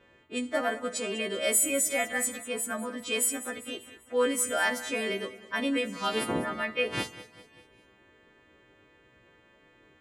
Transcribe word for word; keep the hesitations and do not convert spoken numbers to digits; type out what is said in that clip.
ఇంతవరకు చేయలేదు. SC ST atrocity case నమోదు చేసినప్పటికీ పోలీసులు అరెస్ట్ చేయలేదు అని మేము భావిస్తున్నామంటే